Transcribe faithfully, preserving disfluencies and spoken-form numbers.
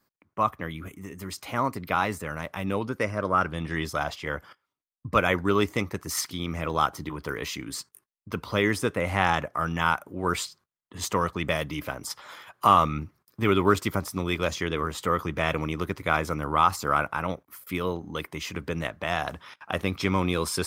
Buckner, you there's talented guys there, and I, I know that they had a lot of injuries last year, but I really think that the scheme had a lot to do with their issues. The players that they had are not worst historically bad defense. Um, they were the worst defense in the league last year. They were historically bad. And when you look at the guys on their roster, I, I don't feel like they should have been that bad. I think Jim O'Neill's system